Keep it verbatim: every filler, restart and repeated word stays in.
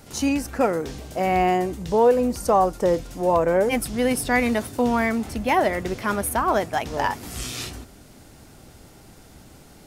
cheese curd and boiling salted water. It's really starting to form together to become a solid like that.